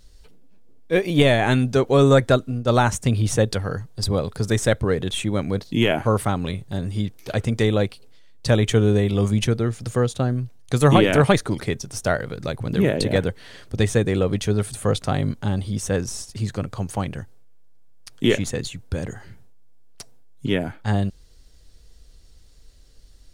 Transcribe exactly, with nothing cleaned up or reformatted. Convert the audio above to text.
Uh, yeah, and the, well, like the the last thing he said to her as well, because they separated. She went with yeah. her family, and he, I think they like tell each other they love each other for the first time, because they're high, yeah. they're high school kids at the start of it, like when they're yeah, together. Yeah. But they say they love each other for the first time, and he says he's going to come find her. Yeah, she says you better. Yeah, and